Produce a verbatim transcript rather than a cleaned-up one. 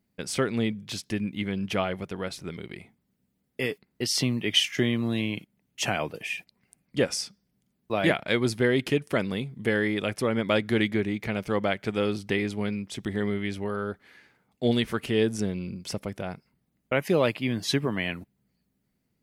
It certainly just didn't even jive with the rest of the movie. It it seemed extremely childish. Yes. Like, yeah, it was very kid-friendly. Very, like, that's what I meant by goody-goody, kind of throwback to those days when superhero movies were only for kids and stuff like that. But I feel like even Superman